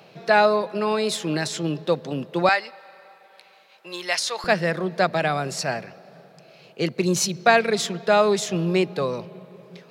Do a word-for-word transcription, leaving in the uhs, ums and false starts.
No es un asunto puntual ni las hojas de ruta para avanzar. El principal resultado es un método,